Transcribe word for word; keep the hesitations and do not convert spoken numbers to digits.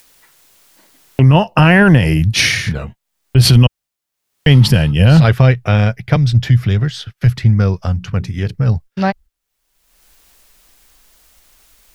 Not Iron Age. No. This is not Strange then, yeah? Sci-fi. Uh, it comes in two flavors, fifteen mil and twenty-eight mil. Nice.